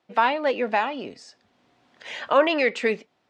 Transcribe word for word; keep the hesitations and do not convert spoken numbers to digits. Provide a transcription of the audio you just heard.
violate your values. Owning your truth